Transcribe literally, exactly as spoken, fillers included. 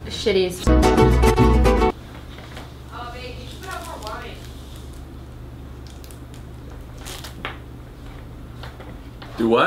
shittiest. Oh, babe, you should put out more wine. Do what?